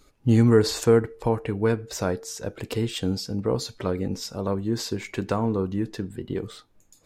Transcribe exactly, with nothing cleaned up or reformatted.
Numerous third-party websites, applications, and browser plugins allow users to download YouTube videos.